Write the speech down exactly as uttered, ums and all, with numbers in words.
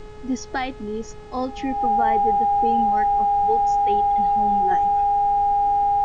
Despite this, all three provided the framework of both state and home life.